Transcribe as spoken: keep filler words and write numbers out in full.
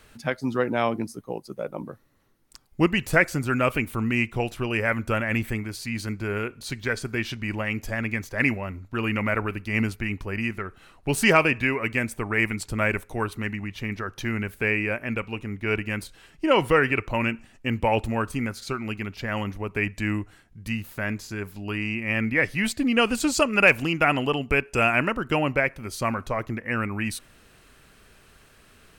Texans right now against the Colts at that number. Would be Texans or nothing for me. Colts really haven't done anything this season to suggest that they should be laying ten against anyone, really, no matter where the game is being played either. We'll see how they do against the Ravens tonight. Of course, maybe we change our tune if they uh, end up looking good against, you know, a very good opponent in Baltimore, a team that's certainly going to challenge what they do defensively. And yeah, Houston, you know, this is something that I've leaned on a little bit. Uh, I remember going back to the summer talking to Aaron Reese